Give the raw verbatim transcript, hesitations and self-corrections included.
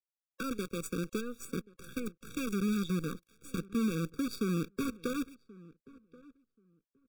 Un data center, c'est très très énergivore. Ça peut consommer autant